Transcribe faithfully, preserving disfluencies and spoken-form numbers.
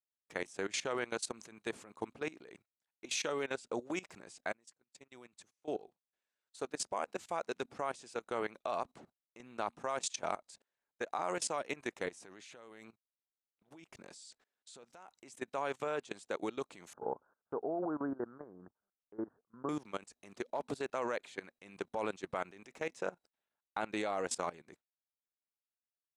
Okay, so it's showing us something different completely. It's showing us a weakness and it's continuing to fall. So despite the fact that the prices are going up in that price chart, the R S I indicator is showing weakness. So that is the divergence that we're looking for. So all we really mean is movement in the opposite direction in the Bollinger Band indicator and the R S I indicator.